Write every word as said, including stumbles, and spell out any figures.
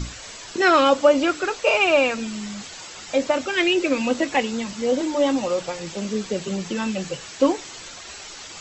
No, pues yo creo que mm, estar con alguien que me muestre cariño. Yo soy muy amorosa, entonces definitivamente. ¿Tú?